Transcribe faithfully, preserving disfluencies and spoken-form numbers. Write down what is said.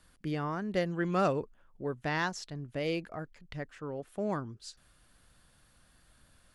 Beyond and remote were vast and vague architectural forms.